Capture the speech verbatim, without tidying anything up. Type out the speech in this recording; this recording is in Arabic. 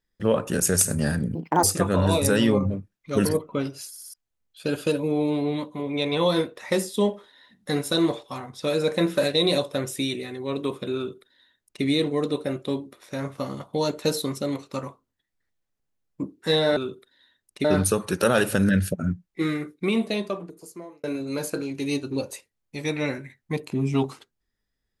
دلوقتي اساسا يعني خلاص كده الصراحة اه الناس يعني هو زيه. يعتبر كويس في في و... و- يعني هو تحسه إنسان محترم، سواء إذا كان في أغاني أو تمثيل، يعني برضه في الكبير برضه كان توب، فاهم؟ فهو تحسه إنسان محترم. آه، الكبير. بالظبط اتقال عليه فنان فعلا. مم. مين تاني طب بتسمعه من الناس الجديدة دلوقتي غير ميكي وجوكر؟